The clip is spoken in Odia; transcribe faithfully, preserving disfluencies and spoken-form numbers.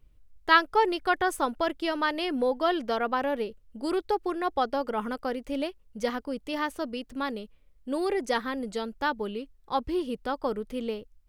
ତାଙ୍କ ନିକଟ ସମ୍ପର୍କୀୟମାନେ ମୋଗଲ ଦରବାରରେ ଗୁରୁତ୍ୱପୂର୍ଣ୍ଣ ପଦ ଗ୍ରହଣ କରିଥିଲେ, ଯାହାକୁ ଇତିହାସବିତ୍‌ମାନେ ନୁର୍ ଜାହାନ୍ ଜନ୍ତା ବୋଲି ଅଭିହିତ କରୁଥିଲେ ।